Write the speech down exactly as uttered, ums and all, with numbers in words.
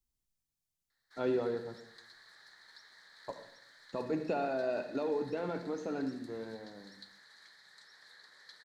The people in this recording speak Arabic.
ايوه ايوه فاهم. طب انت لو قدامك مثلا،